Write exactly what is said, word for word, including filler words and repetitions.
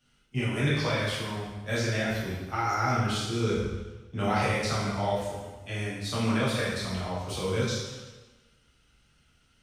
You know, in the classroom as an athlete, I, I understood, you know, I had something to offer and someone else had something to offer. So that's